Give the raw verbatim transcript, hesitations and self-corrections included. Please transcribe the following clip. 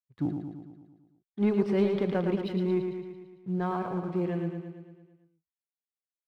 Doe. Nu, ik moet zeggen, ik heb dat berichtje nu na ongeveer een